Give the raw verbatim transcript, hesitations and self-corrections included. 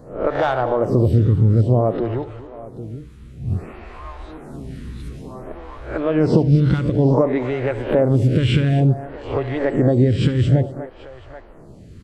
Gárából lesz az a főköpő, ezt már tudjuk. Nagyon sok munkát akarunk addig végezni természetesen, hogy mindenki megértse és meg...